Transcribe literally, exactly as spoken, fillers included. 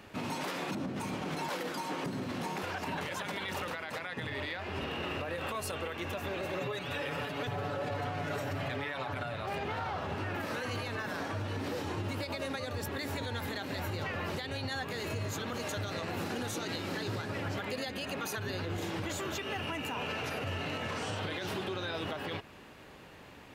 ¿Y ese ministro cara a cara qué le diría? Varias cosas, pero aquí está Federico que lo cuente. Que mire la cara de la gente. No le diría nada. Dice que no hay mayor desprecio que no hacer aprecio. Ya no hay nada que decir, eso lo hemos dicho todo. No nos oyen, da igual. A partir de aquí hay que pasar de ellos. Es un sinvergüenza. ¿Cree que el futuro de la educación